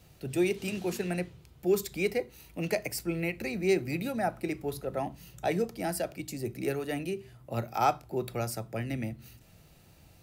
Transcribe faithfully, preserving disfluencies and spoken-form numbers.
तो जो ये तीन क्वेश्चन मैंने पोस्ट किए थे उनका एक्सप्लेनेटरी वे वीडियो मैं आपके लिए पोस्ट कर रहा हूँ। आई होप कि यहाँ से आपकी चीज़ें क्लियर हो जाएंगी और आपको थोड़ा सा पढ़ने में